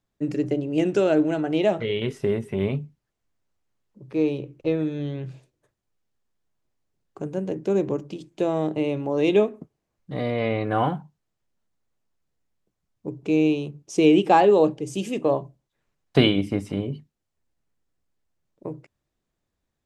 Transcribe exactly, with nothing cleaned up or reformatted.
entretenimiento de alguna manera. Sí, sí, sí. Ok. em, cantante, actor, deportista, eh, modelo. Eh, no. Ok. ¿Se dedica a algo específico? Sí, sí, sí. Ok.